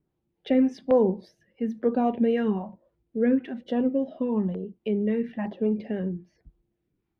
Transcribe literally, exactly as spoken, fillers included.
James Wolfe, his brigade major, wrote of General Hawley in no flattering terms.